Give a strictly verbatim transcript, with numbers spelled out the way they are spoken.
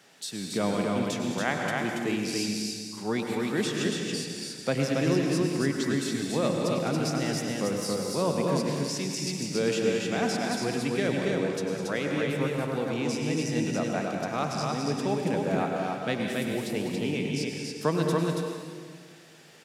to go and interact with these Greek Christians. But his ability to bridge the two worlds, he understands them both so well, because, because since his conversion to Damascus, where did he go? Well, he went to Arabia for a couple of years, and then he's ended up back in Tarsus. I mean, we're talking about maybe fourteen years. From the, from the